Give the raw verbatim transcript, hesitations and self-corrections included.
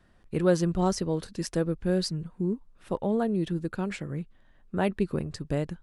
It was impossible to disturb a person who, for all I knew to the contrary, might be going to bed.